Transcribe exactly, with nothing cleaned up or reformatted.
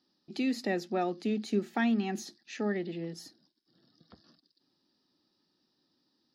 reduced as well due to finance shortages.